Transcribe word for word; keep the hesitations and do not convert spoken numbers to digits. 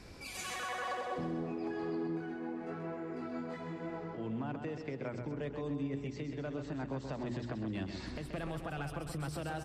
Un martes que transcurre con dieciséis grados en la costa, Moisés Camuñas. Esperamos para las próximas horas